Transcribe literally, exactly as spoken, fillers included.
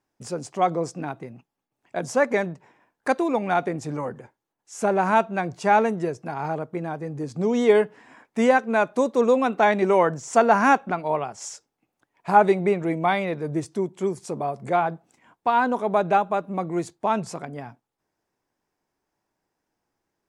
sa struggles natin. And second, katulong natin si Lord. Sa lahat ng challenges na haharapin natin this new year, tiyak na tutulungan tayo ni Lord sa lahat ng oras. Having been reminded of these two truths about God, paano ka ba dapat mag-respond sa Kanya?